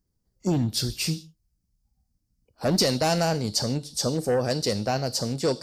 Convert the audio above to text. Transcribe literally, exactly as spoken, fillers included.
运出去。很简单啊，你成成佛很简单啊，成就